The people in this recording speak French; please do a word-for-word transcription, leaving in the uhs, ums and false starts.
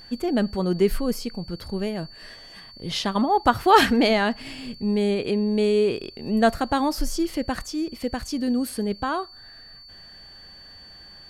même pour nos défauts aussi qu'on peut trouver euh, charmants parfois, mais, euh, mais, mais notre apparence aussi fait partie, fait partie de nous. Ce n'est pas...